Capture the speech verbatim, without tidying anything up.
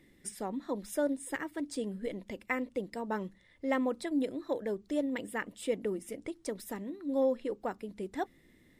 Xóm Hồng Sơn, xã Vân Trình, huyện Thạch An, tỉnh Cao Bằng là một trong những hộ đầu tiên mạnh dạn chuyển đổi diện tích trồng sắn, ngô hiệu quả kinh tế thấp.